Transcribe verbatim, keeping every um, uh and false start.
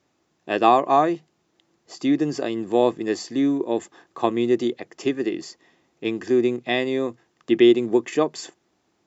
At R I, students are involved in a slew of community activities, including annual debating workshops